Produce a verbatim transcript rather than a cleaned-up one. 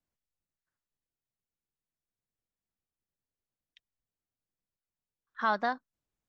好的。